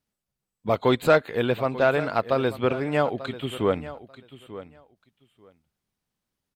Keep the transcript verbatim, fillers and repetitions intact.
Bakoitzak elefantearen atal ezberdina ukitu zuen.